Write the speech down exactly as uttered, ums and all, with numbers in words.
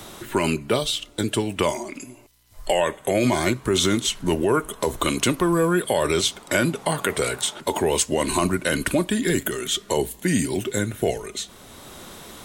From Dusk Until Dawn. Art Oh presents the work of contemporary artists and architects across one hundred twenty acres of field and forest.